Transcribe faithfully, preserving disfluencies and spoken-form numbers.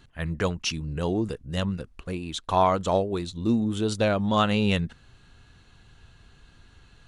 And don't you know that them that plays cards always loses their money, and